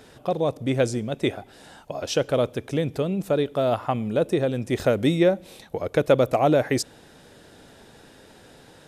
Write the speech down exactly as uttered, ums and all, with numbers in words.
قرت بهزيمتها. وشكرت كلينتون فريق حملتها الانتخابية وكتبت على حساب